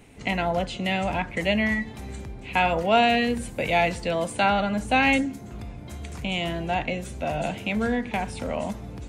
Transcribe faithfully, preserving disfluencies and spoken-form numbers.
and I'll let you know after dinner how it was. But yeah, I just did a little salad on the side, and that is the hamburger casserole.